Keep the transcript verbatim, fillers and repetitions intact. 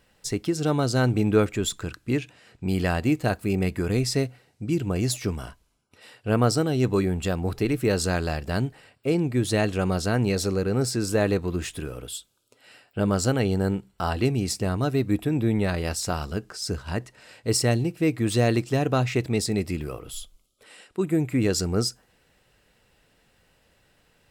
sekiz Ramazan bin dört yüz kırk bir, miladi takvime göre ise bir Mayıs Cuma. Ramazan ayı boyunca muhtelif yazarlardan en güzel Ramazan yazılarını sizlerle buluşturuyoruz. Ramazan ayının alemi İslam'a ve bütün dünyaya sağlık, sıhhat, esenlik ve güzellikler bahşetmesini diliyoruz. Bugünkü yazımız,